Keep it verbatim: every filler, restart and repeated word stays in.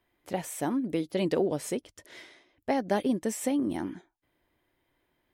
Dressen byter inte åsikt, bäddar inte sängen.